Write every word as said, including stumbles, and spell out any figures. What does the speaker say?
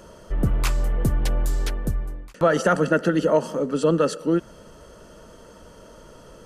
Aber ich darf euch natürlich auch besonders grüßen.